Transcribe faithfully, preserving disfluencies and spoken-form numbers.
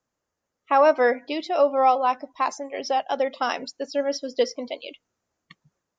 However, due to overall lack of passengers at other times, the service was discontinued.